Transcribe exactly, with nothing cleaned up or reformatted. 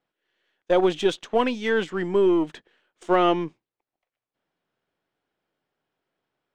that was just twenty years removed from